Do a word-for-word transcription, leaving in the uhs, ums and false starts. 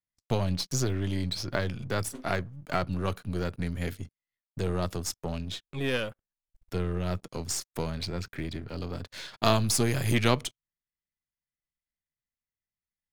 Sponge. This is a really interesting. I that's I I'm rocking with that name heavy. The Wrath of Sponge. Yeah. The Wrath of Sponge. That's creative. I love that. Um. So yeah, he dropped